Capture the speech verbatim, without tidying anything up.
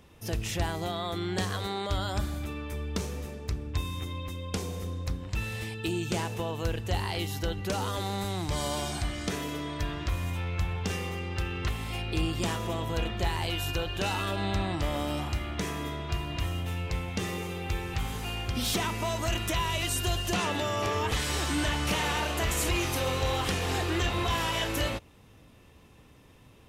Зачало нам, і я повертаюсь додому, і я повертаюсь додому, я повертаюсь додому, на картах світу немає тебе.